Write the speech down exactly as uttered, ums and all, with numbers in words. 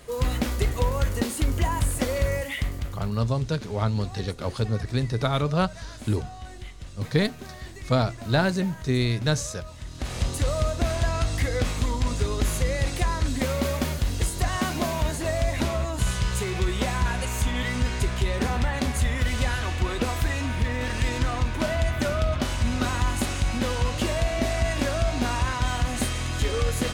عن منظمتك وعن منتجك أو خدمتك اللي أنت تعرضها له. أوكي، فلازم تنسق.